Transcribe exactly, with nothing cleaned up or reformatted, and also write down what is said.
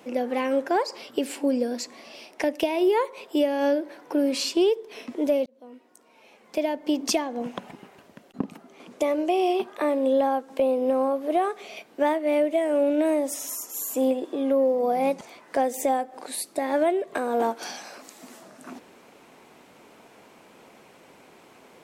de branques i fulles que queia i el cruixit d'herba trepitjava. També en la penombra va veure una silueta que s'acostaven a la